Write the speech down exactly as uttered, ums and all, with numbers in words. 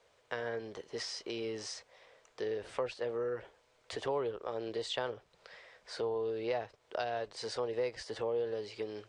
and this is the first ever tutorial on this channel. So yeah, uh, this is Sony Vegas tutorial, as you can